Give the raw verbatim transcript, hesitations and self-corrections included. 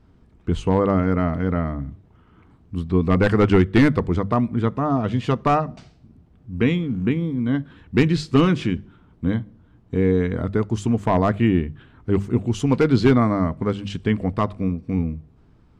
O pessoal era, era, era do, da década de oitenta, pô, já tá, já tá, a gente já está bem, bem, né, bem distante, né? É, até eu costumo falar que, eu, eu costumo até dizer, na, na, quando a gente tem contato com, com,